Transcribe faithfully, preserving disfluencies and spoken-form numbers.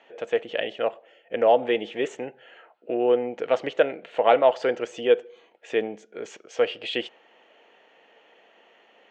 tatsächlich eigentlich noch enorm wenig wissen. Und was mich dann vor allem auch so interessiert, sind solche Geschichten.